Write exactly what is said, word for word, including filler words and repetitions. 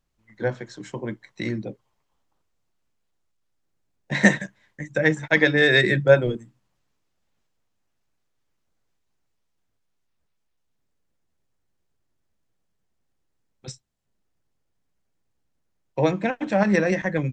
الجرافيكس وشغل التقيل ده. انت عايز حاجه اللي هي ايه البلوه دي؟ بس هو امكانياته عاليه لاي حاجه من